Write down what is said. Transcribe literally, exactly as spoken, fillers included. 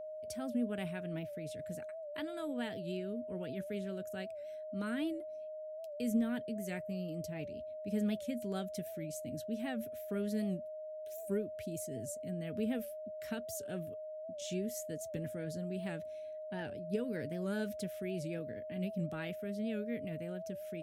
it tells me what I have in my freezer. Because I, I don't know about you or what your freezer looks like. Mine is not exactly tidy because my kids love to freeze things. We have frozen fruit pieces in there. We have cups of juice that's been frozen. We have uh, yogurt. They love to freeze yogurt. I know you can buy frozen yogurt. No, they love to freeze